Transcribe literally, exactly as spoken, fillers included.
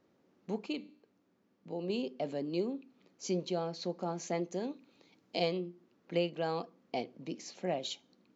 Bukit Purmei Avenue Senja Soka Centre and Playground at Big Splash